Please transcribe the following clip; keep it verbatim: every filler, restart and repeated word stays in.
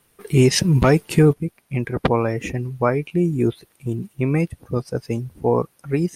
Is bicubic interpolation widely used in image processing for research?